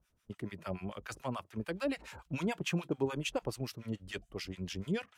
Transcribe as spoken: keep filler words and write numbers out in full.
там, космонавтами и так далее. У меня почему-то была мечта, потому что у меня дед тоже инженер,